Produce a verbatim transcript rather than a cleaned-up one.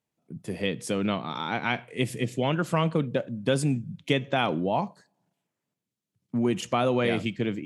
to hit. So no, I, I if if Wander Franco d- doesn't get that walk, which by the way, yeah. he could have